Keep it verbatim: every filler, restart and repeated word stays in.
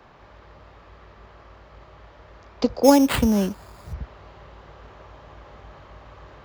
ты конченный